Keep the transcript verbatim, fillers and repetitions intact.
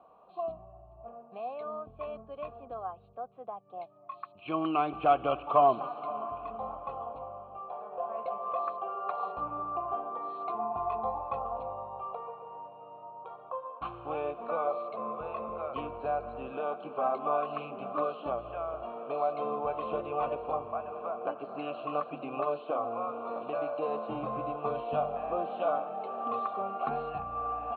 冥王星プレシドは一つだけ。ジョンナイタードットコムLooking for money, devotion. Me want know what the shorty want it from. Like I say, she not feel the motion. Baby girl, she feel the motion, motion.